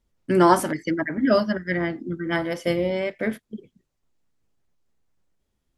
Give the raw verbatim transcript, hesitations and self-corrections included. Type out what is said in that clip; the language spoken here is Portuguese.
Nossa, vai ser maravilhoso, na verdade, na verdade vai ser perfeito.